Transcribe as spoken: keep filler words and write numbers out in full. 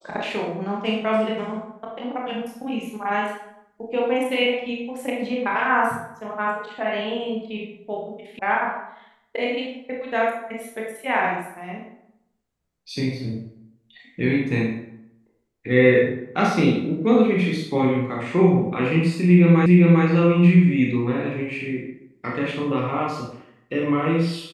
Cachorro, não tenho problema não não tenho problemas com isso, mas o que eu pensei é que por ser de raça, por ser uma raça diferente, um pouco teria que ter cuidados mais especiais, né. Sim, sim, eu entendo. Eh, assim, o quando a gente escolhe um cachorro, a gente se liga mais liga mais ao indivíduo, né, a gente a questão da raça é mais